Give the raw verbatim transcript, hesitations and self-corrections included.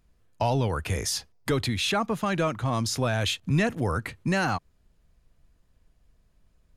all lowercase. Go to shopify dot com slash network now.